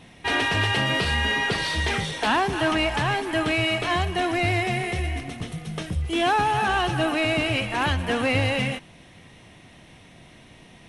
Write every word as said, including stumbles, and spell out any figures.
On the way, on the way, on the way. You're on the way, on the way.